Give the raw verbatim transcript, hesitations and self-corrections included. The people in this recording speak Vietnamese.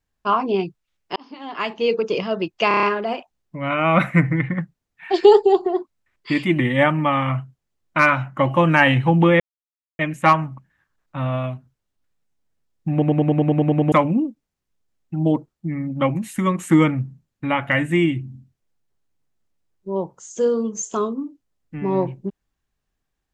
Có nha. i kiu của chị hơi bị cao đấy. Wow. Thế thì để em à, à có câu này hôm bữa em, em xong. Ờ, một, một, một, một, một, một, một, một sống một ừ, đống xương sườn là cái gì? Một xương sống, Ừ, một